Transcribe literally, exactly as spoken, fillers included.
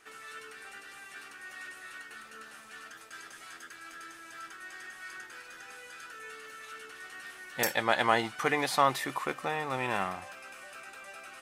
Am I, am I putting this on too quickly? Let me know.